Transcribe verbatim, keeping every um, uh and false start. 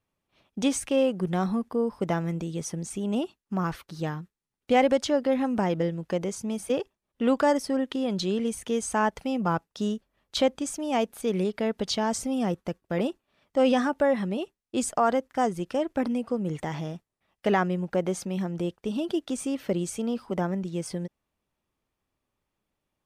جس کے گناہوں کو خداوند یسوع مسیح نے معاف کیا۔ پیارے بچوں، اگر ہم بائبل مقدس میں سے لوکا رسول کی انجیل اس کے ساتویں باب کی چھتیسویں آیت سے لے کر پچاسویں آیت تک پڑھیں تو یہاں پر ہمیں اس عورت کا ذکر پڑھنے کو ملتا ہے۔ کلام مقدس میں ہم دیکھتے ہیں کہ کسی فریسی نے خداوند یسوع